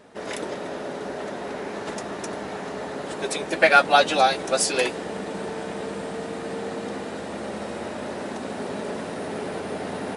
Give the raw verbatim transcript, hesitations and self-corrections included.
Eu tinha que ter pegado pro lado de lá, hein? Vacilei.